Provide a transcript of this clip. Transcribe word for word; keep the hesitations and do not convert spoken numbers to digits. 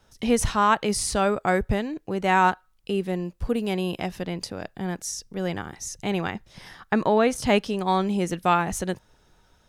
his heart is so open without even putting any effort into it, and it's really nice. Anyway, I'm always taking on his advice, and it's